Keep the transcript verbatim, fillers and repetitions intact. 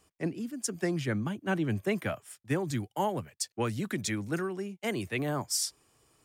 and even some things you might not even think of. They'll do all of it, while you can do literally anything else.